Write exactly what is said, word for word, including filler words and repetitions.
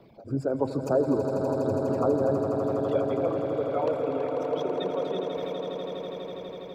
Das ist einfach so zeitlos. Ja, die haben